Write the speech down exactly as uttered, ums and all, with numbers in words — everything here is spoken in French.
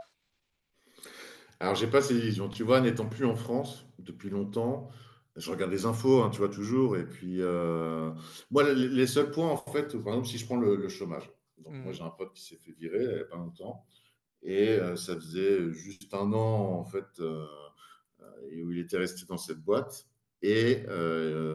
Alors, j'ai pas ces visions. Tu vois, n'étant plus en France depuis longtemps, je regarde les infos, hein, tu vois, toujours. Et puis, euh, moi, les, les seuls points, en fait, par exemple, si je prends le, le chômage. Donc, moi, j'ai Mmh. un pote qui s'est fait virer il n'y a pas longtemps. Et euh, ça faisait juste un an, en fait, euh, euh, où il était resté dans cette boîte. Et euh,